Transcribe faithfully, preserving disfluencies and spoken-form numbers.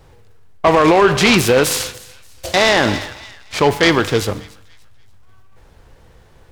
of our Lord Jesus and show favoritism.